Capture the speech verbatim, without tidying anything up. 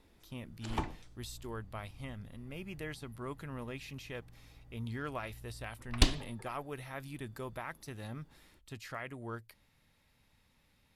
can't be restored by him. And maybe there's a broken relationship in your life this afternoon, and God would have you to go back to them to try to work